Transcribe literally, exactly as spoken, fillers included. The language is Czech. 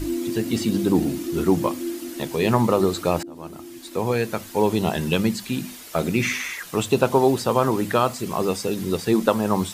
třicet tisíc druhů zhruba, jako jenom brazilská savana. Z toho je tak polovina endemických a když prostě takovou savanu vykácím a zase, zaseju tam jenom